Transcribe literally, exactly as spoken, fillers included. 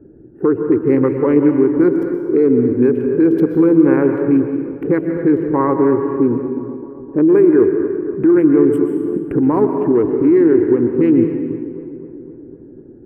First became acquainted with this in this discipline as he kept his father's sheep. And later, during those tumultuous years when King